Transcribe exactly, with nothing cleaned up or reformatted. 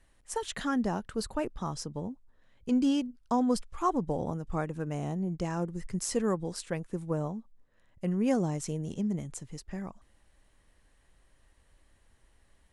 Such conduct was quite possible, indeed almost probable on the part of a man endowed with considerable strength of will, and realizing the imminence of his peril.